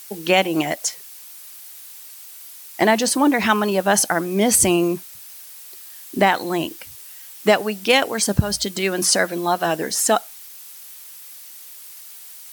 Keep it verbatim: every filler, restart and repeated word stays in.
getting it. And I just wonder how many of us are missing that link, that we get we're supposed to do and serve and love others. So